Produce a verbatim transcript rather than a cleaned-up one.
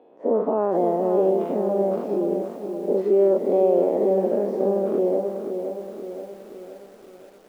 So far that I can see the real